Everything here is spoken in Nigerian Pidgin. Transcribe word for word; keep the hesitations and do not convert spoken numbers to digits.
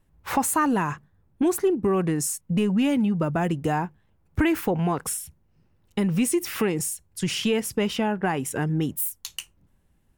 For Salah, Muslim brothers, they wear new Baba Riga, pray for mosques, and visit friends to share special rice and meats.